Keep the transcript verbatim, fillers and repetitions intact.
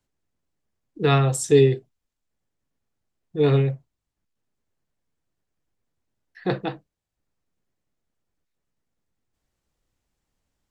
Ah, sei. Aham.